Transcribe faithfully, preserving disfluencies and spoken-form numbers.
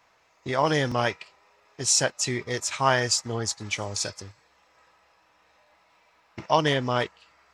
The on-ear mic is set to its highest noise control setting. The on-ear mic